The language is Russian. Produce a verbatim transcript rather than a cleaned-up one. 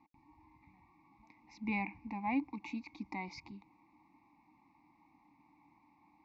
сбер давай учить китайский